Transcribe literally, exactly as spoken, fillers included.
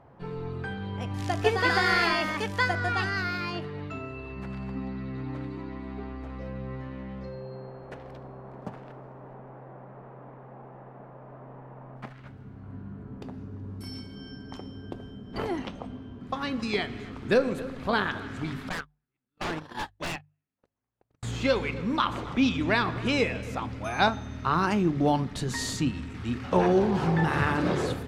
Goodbye. Goodbye. Goodbye. Find the entrance. Those plans we found where show it must be round here somewhere. I want to see the old man's